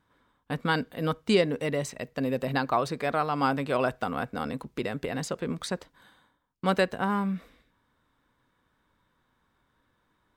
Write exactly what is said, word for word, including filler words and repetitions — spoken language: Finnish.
Että mä en, en ole tiennyt edes, että niitä tehdään kausi kerrallaan. Mä oon jotenkin olettanut, että ne on niin kuin pidempiä ne sopimukset. Mutta että... Ähm,